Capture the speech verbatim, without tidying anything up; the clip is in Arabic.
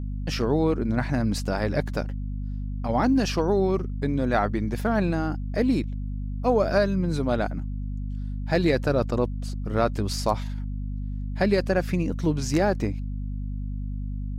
شعور إنه نحن بنستاهل أكتر، أو عندنا شعور إنه اللي عم يندفع لنا قليل أو أقل من زملائنا. هل يا ترى طلبت الراتب الصح؟ هل يا ترى فيني أطلب زيادة؟